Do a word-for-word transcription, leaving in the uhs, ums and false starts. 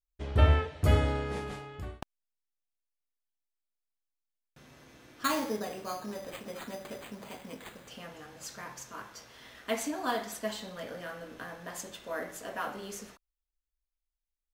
Hi everybody, welcome to this edition of Tips and Techniques with Tammy on the Scrap Spot. I've seen a lot of discussion lately on the um, message boards about the use of